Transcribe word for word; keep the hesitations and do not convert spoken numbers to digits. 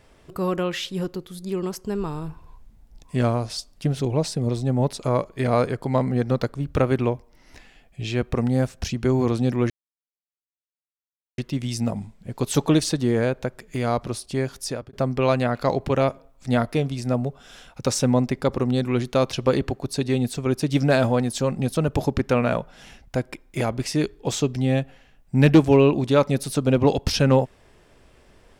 Koho dalšího to tu sdílnost nemá? Já s tím souhlasím hrozně moc a já jako mám jedno takové pravidlo, že pro mě je v příběhu hrozně důležitý význam. Jako cokoliv se děje, tak já prostě chci, aby tam byla nějaká opora v nějakém významu a ta semantika pro mě je důležitá, třeba i pokud se děje něco velice divného, něco, něco nepochopitelného, tak já bych si osobně nedovolil udělat něco, co by nebylo opřeno